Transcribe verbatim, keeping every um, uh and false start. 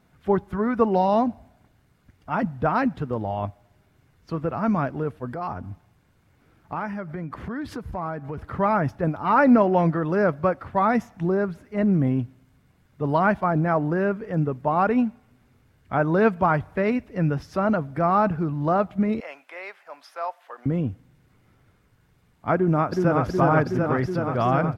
For through the law, I died to the law, so that I might live for God. I have been crucified with Christ, and I no longer live, but Christ lives in me. The life I now live in the body, I live by faith in the Son of God who loved me and gave himself for me. I do not set aside the grace of God,